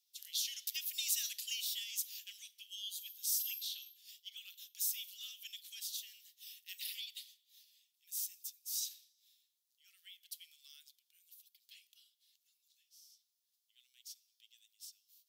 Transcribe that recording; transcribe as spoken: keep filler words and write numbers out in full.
To reshoot epiphanies out of cliches and rock the walls with a slingshot. You gotta perceive love in a question and hate in a sentence. You gotta read between the lines but burn the fucking paper nonetheless. You gotta make something bigger than yourself.